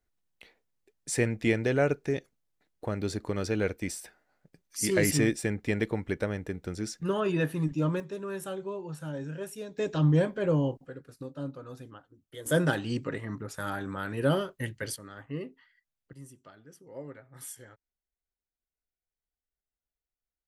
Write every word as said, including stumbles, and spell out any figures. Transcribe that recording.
Se entiende el arte cuando se conoce el artista. Y Sí, ahí se, sí. se entiende completamente. Entonces, No, y definitivamente no es algo, o sea, es reciente también, pero, pero pues no tanto, ¿no? Se ima- piensa en Dalí, por ejemplo, o sea, el man era el personaje principal de su obra, o sea.